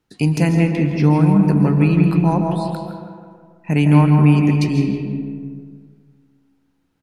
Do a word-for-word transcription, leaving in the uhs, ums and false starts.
intended to join the Marine Corps had he not made the team.